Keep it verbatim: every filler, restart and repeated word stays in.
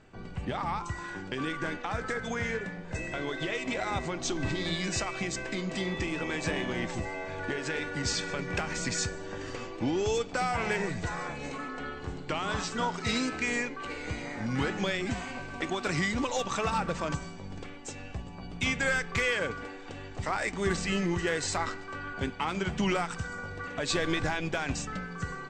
Ja, en ik denk altijd weer, en wat jij die avond zo heel zachtjes intiem tegen mij zei, weven. Jij zei iets fantastisch. Oh, darling, dans nog één keer met mij. Ik word er helemaal opgeladen van. Iedere keer ga ik weer zien hoe jij zacht een andere toelacht als jij met hem danst.